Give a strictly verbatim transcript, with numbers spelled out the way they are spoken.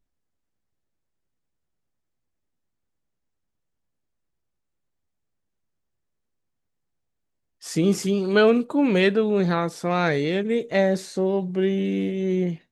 Sim, sim. Meu único medo em relação a ele é sobre